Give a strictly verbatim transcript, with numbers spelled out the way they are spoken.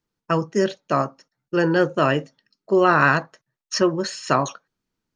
awdurdod, blynyddoedd, gwlad, tywysog.